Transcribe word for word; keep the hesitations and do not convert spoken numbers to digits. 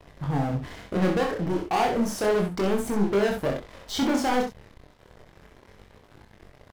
home. In her book, The Art and Soul of Dancing Barefoot, she desires